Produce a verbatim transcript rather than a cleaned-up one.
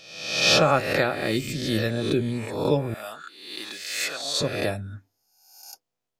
Raka a étudié l'anatomie du corps humain et de différents organes.